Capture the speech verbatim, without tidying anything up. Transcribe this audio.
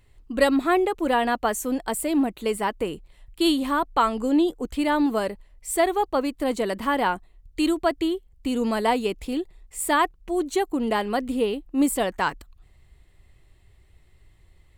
ब्रह्मांड पुराणापासून असे म्हटले जाते की ह्या पांगुनी उथिरामवर सर्व पवित्र जलधारा तिरुपती तिरुमला येथील सात पूज्य कुंडांमध्ये मिसळतात.